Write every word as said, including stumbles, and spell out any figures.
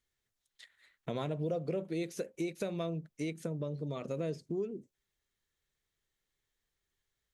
हमारा पूरा ग्रुप एक स, एक संग बंक एक संग बंक मारता था स्कूल।